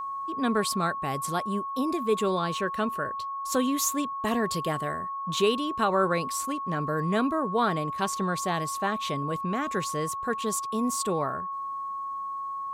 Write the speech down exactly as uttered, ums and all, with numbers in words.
Sleep Number smart beds let you individualize your comfort, so you sleep better together. J D Power ranks Sleep Number number one in customer satisfaction with mattresses purchased in-store.